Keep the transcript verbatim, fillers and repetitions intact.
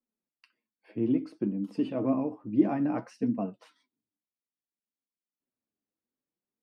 Felix benimmt sich aber auch wie eine Axt im Wald.